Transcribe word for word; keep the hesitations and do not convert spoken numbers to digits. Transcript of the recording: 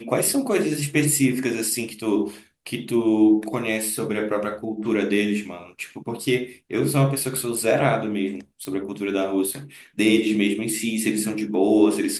Quais são coisas específicas assim que tu que tu conhece sobre a própria cultura deles, mano? Tipo, porque eu sou uma pessoa que sou zerado mesmo sobre a cultura da Rússia, deles mesmo em si, se eles são de boa, se eles